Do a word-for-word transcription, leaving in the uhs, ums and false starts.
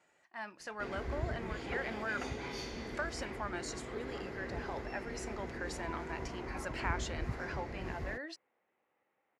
Um, so we're local and we're here and we're first and foremost just really eager to help. Every single person on that team has a passion for helping others.